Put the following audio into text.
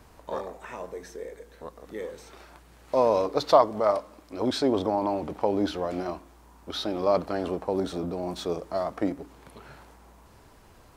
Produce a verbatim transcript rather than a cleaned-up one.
on uh, how they said it. Uh, yes. Uh, let's talk about, you know, we see what's going on with the police right now. We've seen a lot of things what police are doing to our people.